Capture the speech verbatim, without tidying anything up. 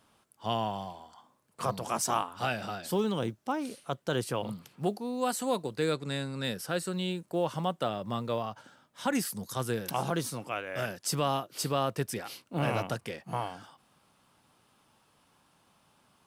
はあかとかさ、うんはいはい、そういうのがいっぱいあったでしょ、うん、僕は小学校低学年ね最初にこうハマった漫画はハリスの風あハリスの風、えー、千葉千葉哲也、うん、だったっけ、うん